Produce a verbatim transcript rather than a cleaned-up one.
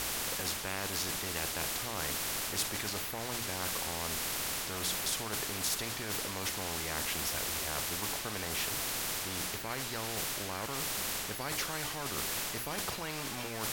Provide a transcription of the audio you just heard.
as bad as it did at that time is because of falling back on those sort of instinctive emotional reactions that we have, the recrimination, the if I yell louder, if I try harder, if I cling more